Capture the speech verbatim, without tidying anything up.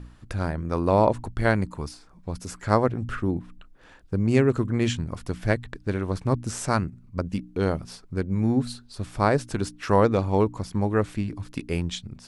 time the law of Copernicus was discovered and proved, the mere recognition of the fact that it was not the sun but the earth that moves sufficed to destroy the whole cosmography of the ancients.